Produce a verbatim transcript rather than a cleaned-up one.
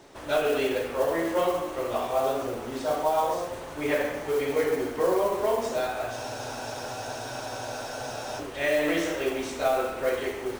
That would be the Corroboree front from the Highlands of New South Wales. We have we've been working with Burrup fronts, that, and recently we started a project with